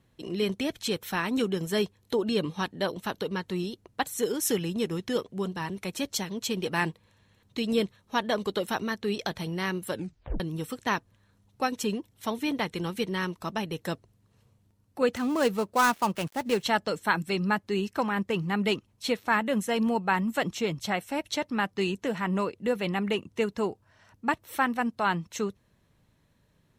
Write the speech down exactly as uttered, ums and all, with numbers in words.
liên tiếp triệt phá nhiều đường dây, tụ điểm hoạt động phạm tội ma túy, bắt giữ xử lý nhiều đối tượng buôn bán cái chết trắng trên địa bàn. Tuy nhiên, hoạt động của tội phạm ma túy ở Thành Nam vẫn ẩn nhiều phức tạp. Quang Chính, phóng viên Đài Tiếng nói Việt Nam có bài đề cập. Cuối tháng mười vừa qua, Phòng Cảnh sát điều tra tội phạm về ma túy Công an tỉnh Nam Định triệt phá đường dây mua bán vận chuyển trái phép chất ma túy từ Hà Nội đưa về Nam Định tiêu thụ, bắt Phan Văn Toàn, trú